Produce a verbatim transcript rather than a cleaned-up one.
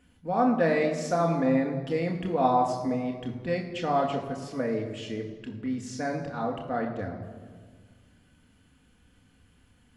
One day some men came to ask me to take charge of a slave ship to be sent out by them.